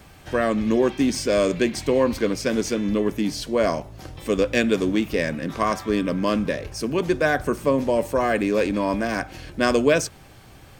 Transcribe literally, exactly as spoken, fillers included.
Around northeast, uh, the big storm's going to send us in northeast swell for the end of the weekend and possibly into Monday. So we'll be back for Phone Ball Friday, let you know on that. Now the west